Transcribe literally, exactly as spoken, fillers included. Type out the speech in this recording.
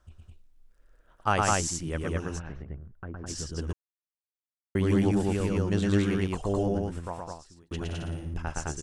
I see everlasting ice of the where you feel misery, cold, and frost which passes.